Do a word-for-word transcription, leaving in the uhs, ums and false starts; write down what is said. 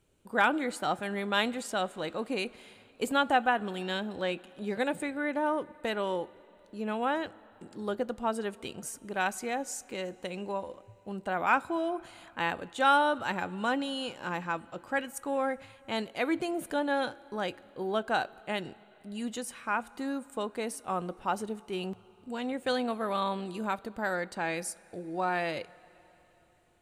ground yourself and remind yourself, like, okay, it's not that bad, Melina. Like, you're going to figure it out, pero you know what? Look at the positive things. Gracias que tengo un trabajo, I have a job, I have money, I have a credit score, and everything's gonna like look up. And you just have to focus on the positive thing. When you're feeling overwhelmed, you have to prioritize what